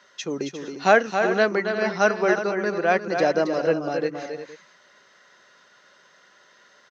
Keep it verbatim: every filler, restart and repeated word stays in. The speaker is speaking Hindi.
छोड़ी। हर टूर्नामेंट में, हर वर्ल्ड कप में विराट ने ज्यादा रन मारे।